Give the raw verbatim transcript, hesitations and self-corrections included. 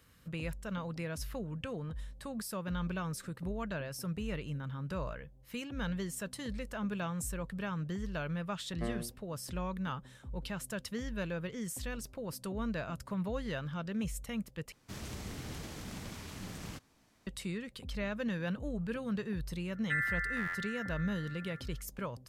Betarna och deras fordon togs av en ambulanssjukvårdare som ber innan han dör. Filmen visar tydligt ambulanser och brandbilar med varselljus påslagna och kastar tvivel över Israels påstående att konvojen hade misstänkt beteende. Tyrk kräver nu en oberoende utredning för att utreda möjliga krigsbrott.